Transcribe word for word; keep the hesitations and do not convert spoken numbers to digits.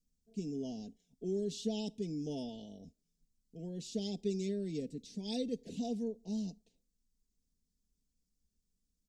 parking lot or a shopping mall or a shopping area to try to cover up